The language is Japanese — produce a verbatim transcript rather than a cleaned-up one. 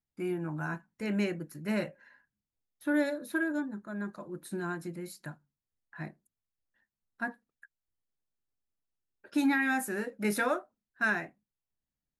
っていうのがあって、名物で、それ、それがなかなかおつな味でした。はい。あ、気になりますでしょ？はい。